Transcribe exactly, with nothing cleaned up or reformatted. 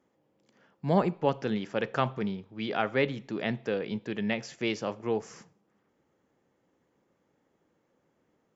More importantly for the company, we are ready to enter into the next phase of growth